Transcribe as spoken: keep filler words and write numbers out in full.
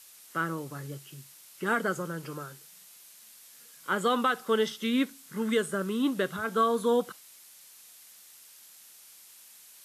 برابر یکی گرد از آن انجمن. از آن بد کنش دیو روی زمین بپرداز و